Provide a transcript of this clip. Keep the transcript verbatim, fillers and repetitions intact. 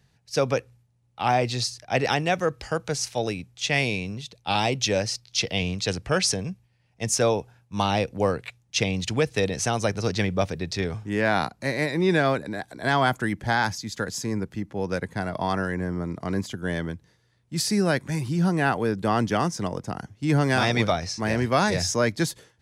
So, but I just, I, I never purposefully changed. I just changed as a person. And so my work changed with it. It sounds like that's what Jimmy Buffett did too. Yeah. And, and you know, now after he passed, you start seeing the people that are kind of honoring him on, on Instagram. And you see like, man, he hung out with Don Johnson all the time. He hung out Miami with Vice. Miami yeah. Vice. Yeah. Like just